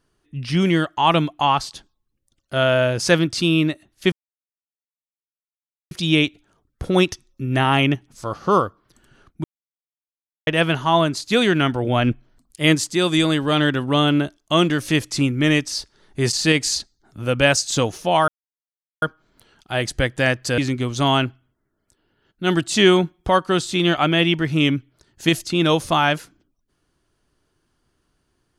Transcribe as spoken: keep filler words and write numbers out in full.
Junior Autumn Ost, uh, seventeen fifty-eight point nine for her. Evan Holland, steal your number one, and still the only runner to run under fifteen minutes. His six, the best so far. I expect that uh, season goes on. Number two, Parkrose Senior Ahmed Ibrahim, fifteen oh five.